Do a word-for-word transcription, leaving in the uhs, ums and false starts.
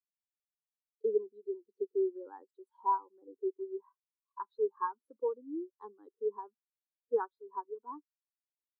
even if you didn't particularly realise just how many people you actually have supporting you and like who have who actually have your back.